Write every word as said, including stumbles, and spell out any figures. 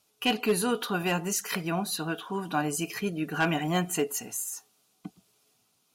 Quelques autres vers d'Escrion se retrouvent dans les écrits du grammairien Tsétsès.